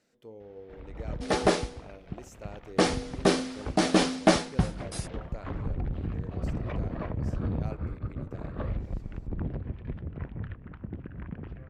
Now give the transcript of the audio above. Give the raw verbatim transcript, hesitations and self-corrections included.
legato all'estate nelle nostre Italia, nelle nostre Alpi qui in Italia.